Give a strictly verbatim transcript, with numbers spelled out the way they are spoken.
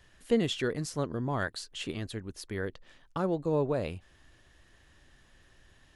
"Finished your insolent remarks," she answered with spirit. "I will go away."